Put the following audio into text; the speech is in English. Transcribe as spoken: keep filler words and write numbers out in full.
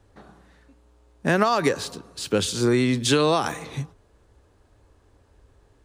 and August, especially July.